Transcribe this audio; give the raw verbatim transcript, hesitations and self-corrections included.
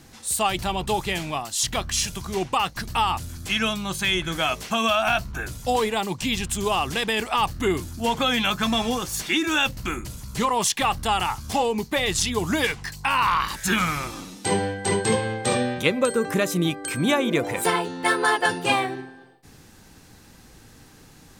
埼玉土建は資格取得をバックアップ。いろんな制度がパワーアップ。おいらの技術はレベルアップ。若い仲間もスキルアップ。よろしかったらホームページをルックアップ。現場と暮らしに組合力。埼玉土建。